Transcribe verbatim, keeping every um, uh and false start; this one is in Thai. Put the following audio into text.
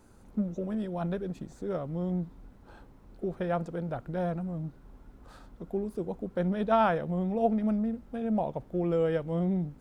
มึงคงไม่มีวันได้เป็นผีเสื้อมึงกูพยายามจะเป็นดักแด้นะมึงแต่กูรู้สึกว่ากูเป็นไม่ได้อะมึงโลกนี้มันไม่ไม่ได้เหมาะกับกูเลยอะมึง